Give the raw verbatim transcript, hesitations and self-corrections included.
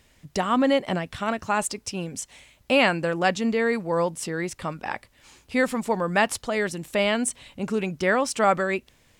dominant and iconoclastic teams, and their legendary World Series comeback. Hear from former Mets players and fans, including Darryl Strawberry,